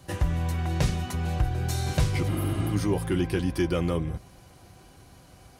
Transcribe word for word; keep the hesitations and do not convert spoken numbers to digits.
Je veux toujours que les qualités d'un homme